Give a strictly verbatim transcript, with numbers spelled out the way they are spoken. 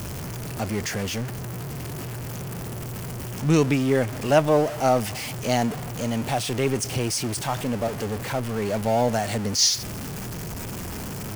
of your treasure. Will be your level of, and, and in Pastor David's case, he was talking about the recovery of all that had been